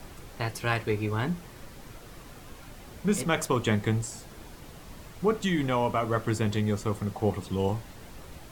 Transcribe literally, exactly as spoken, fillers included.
That's right, Wiggy One. Miss it... Maxwell Jenkins, what do you know about representing yourself in a court of law?